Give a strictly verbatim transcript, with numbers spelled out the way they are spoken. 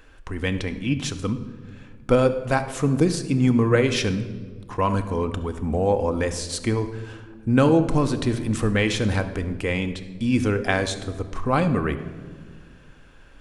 preventing each of them, but that from this enumeration, chronicled with more or less skill, no positive information had been gained either as to the primary